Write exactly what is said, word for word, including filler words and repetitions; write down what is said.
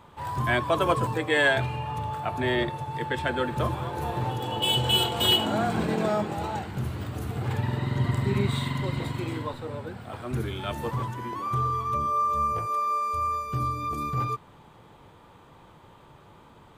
কত বছর থেকে আপনি এই পেশায় জড়িত? মিনিমাম তিরিশ পঁচিশ তিরিশ বছর হবে। আলহামদুলিল্লাহ, পঁচিশ তিরিশ বছর।